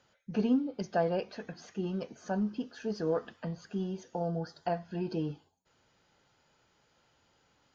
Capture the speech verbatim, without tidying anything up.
Green is director of skiing at Sun Peaks Resort and skis almost every day.